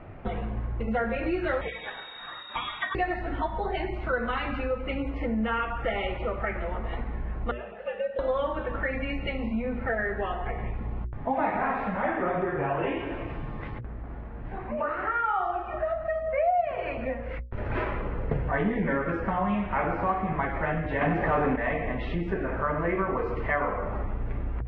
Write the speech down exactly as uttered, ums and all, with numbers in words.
Because our babies are together some helpful hints to remind you of things to not say to a pregnant woman. Comment below with the craziest things you've heard while pregnant. Oh my gosh, can I rub your belly? Wow, you got so big! Are you nervous, Colleen? I was talking to my friend Jen's cousin Meg, and she said that her labor was terrible.